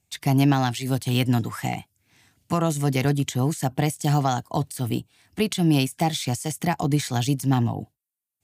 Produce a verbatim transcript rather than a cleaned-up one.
Čka nemala v živote jednoduché. Po rozvode rodičov sa presťahovala k otcovi, pričom jej staršia sestra odišla žiť s mamou.